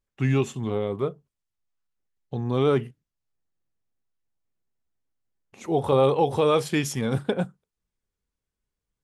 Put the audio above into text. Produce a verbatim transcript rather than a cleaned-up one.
Duyuyorsunuz herhalde. Onlara o kadar o kadar şeysin yani.